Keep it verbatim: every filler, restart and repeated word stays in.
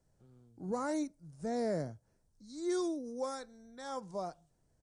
Mm. Right there. You were never